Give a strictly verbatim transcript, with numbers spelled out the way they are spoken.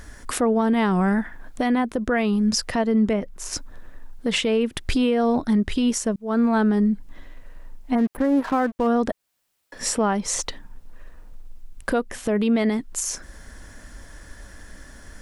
for one hour, then add the brains cut in bits, the shaved peel and piece of one lemon, and three hard-boiled eggs sliced. Cook thirty minutes.